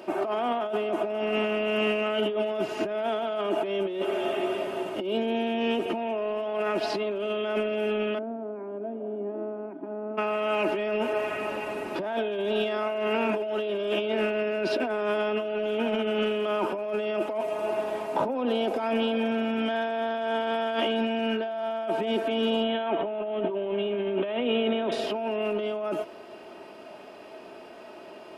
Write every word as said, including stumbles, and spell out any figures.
يخرج من بين الصلب والترائب